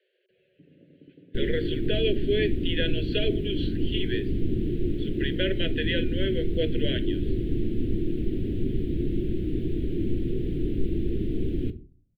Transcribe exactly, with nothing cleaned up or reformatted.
El resultado fue Tyrannosaurus gibbes, su primer material nuevo en cuatro años.